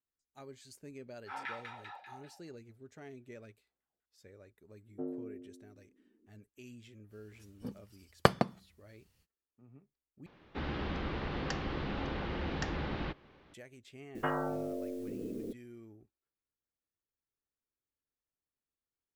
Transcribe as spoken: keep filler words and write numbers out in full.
I was just thinking about it today. Like, honestly, like if we're trying to get like, say like like you quoted just now, like an Asian version of the experience, right? Mm-hmm. We Jackie Chan, uh, like when he would do